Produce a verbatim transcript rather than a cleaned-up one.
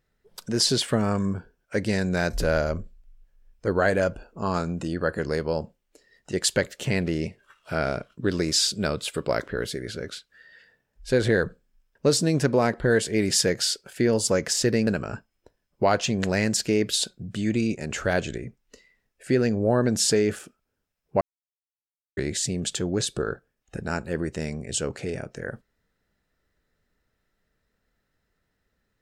This is from, again, that uh, the write-up on the record label, the Expect Candy uh, release notes for Black Paris eighty-six. It says here, listening to Black Paris eighty-six feels like sitting in cinema, watching landscapes, beauty, and tragedy. Feeling warm and safe, while seems to whisper that not everything is okay out there.